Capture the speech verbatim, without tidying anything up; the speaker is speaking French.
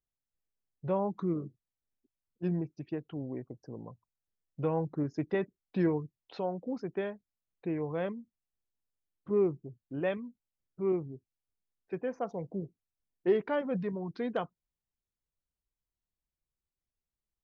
Donc, euh, il mystifiait tout, oui, effectivement. Donc, euh, c'était théo- son cours, c'était théorème, preuve, lemme, preuve. C'était ça son cours. Et quand il veut démontrer,